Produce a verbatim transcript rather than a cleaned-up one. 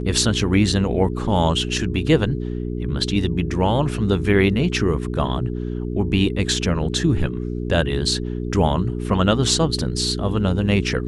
If such a reason or cause should be given, it must either be drawn from the very nature of God or be external to him, that is, drawn from another substance of another nature.